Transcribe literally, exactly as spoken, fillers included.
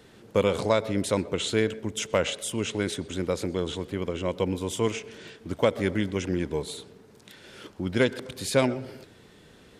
para relato e emissão de parecer por despacho de Sua Excelência o Presidente da Assembleia Legislativa da Região Autónoma dos Açores, de quatro de abril de dois mil e doze. O direito de petição